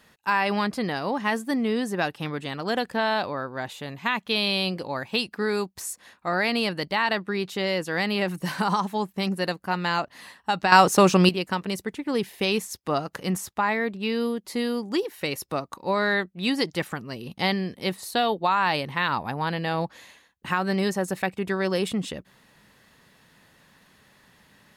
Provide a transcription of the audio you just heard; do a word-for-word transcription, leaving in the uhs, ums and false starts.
I want to know, has the news about Cambridge Analytica or Russian hacking or hate groups or any of the data breaches or any of the awful things that have come out about social media companies, particularly Facebook, inspired you to leave Facebook or use it differently? And if so, why and how? I want to know how the news has affected your relationship.